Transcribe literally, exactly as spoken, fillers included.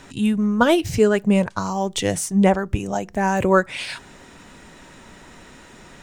You might feel like, man, I'll just never be like that. Or